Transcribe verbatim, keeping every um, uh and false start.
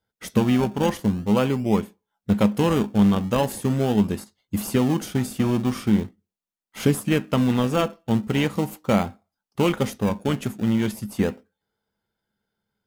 что в его прошлом была любовь, на которую он отдал всю молодость и все лучшие силы души. Шесть лет тому назад он приехал в К, только что окончив университет.